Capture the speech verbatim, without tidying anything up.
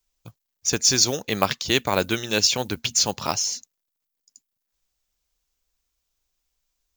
Cette saison est marquée par la domination de Pete Sampras.